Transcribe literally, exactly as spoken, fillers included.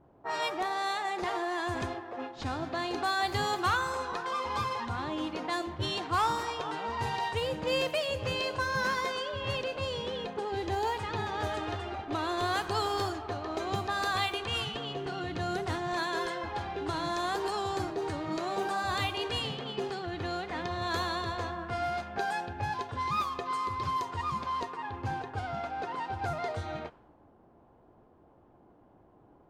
সবাই বলো মা, মায়ের দাম কি হয় পৃথিবীতে, মায়ের নেই তুলনা। মা গো তোমার নেই তুলনা, মা গো তোমার নেই তুলনা।